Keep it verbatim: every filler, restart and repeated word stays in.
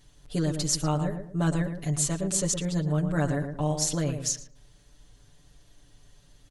He left his father, mother, and seven sisters and one brother, all slaves.